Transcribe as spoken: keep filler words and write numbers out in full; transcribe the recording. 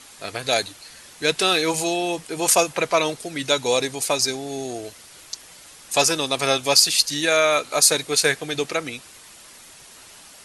É verdade. Yatan, eu vou, eu vou fa- preparar uma comida agora e vou fazer o. Fazer não, na verdade, vou assistir a, a série que você recomendou pra mim.